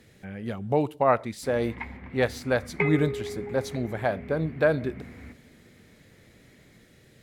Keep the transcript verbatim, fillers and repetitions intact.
uh, you know, both parties say, yes, let's, we're interested, let's move ahead. Then, then the,